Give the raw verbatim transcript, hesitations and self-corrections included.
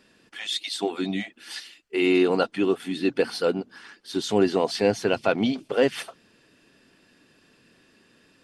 plus qui sont venus et on n'a pu refuser personne. Ce sont les anciens, c'est la famille, bref.